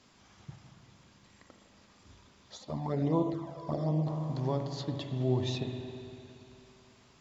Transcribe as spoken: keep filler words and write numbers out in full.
самолет ан двадцать восемь